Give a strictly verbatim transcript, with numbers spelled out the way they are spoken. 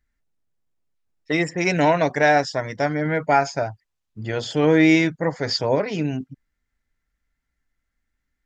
Sí, sí, no, no creas, a mí también me pasa. Yo soy profesor y